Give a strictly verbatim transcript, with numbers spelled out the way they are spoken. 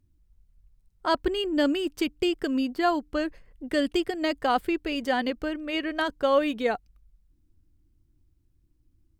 अपनी नमीं चिट्टी कमीजा उप्पर गलती कन्नै कॉफी पेई जाने पर में रन्हाका होई गेआ।